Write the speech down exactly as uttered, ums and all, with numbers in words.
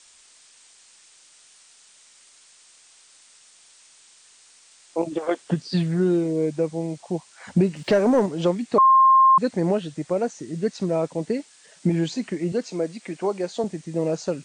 On dirait le petit jeu euh, d'avant mon cours. Mais carrément, j'ai envie de te raconter, mais moi j'étais pas là, c'est Elliot qui me l'a raconté. Mais je sais que Elliot il m'a dit que toi, Gaston, t'étais dans la salle.